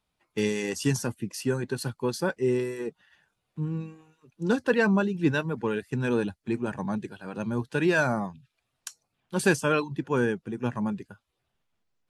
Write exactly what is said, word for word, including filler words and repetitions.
eh, ciencia ficción y todas esas cosas, eh, mm, no estaría mal inclinarme por el género de las películas románticas, la verdad. Me gustaría, no sé, saber algún tipo de películas románticas.